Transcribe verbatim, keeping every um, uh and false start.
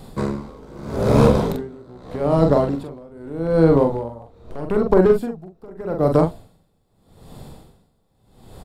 क्या गाड़ी चला रहे रे बाबा, होटल पहले से बुक करके रखा था।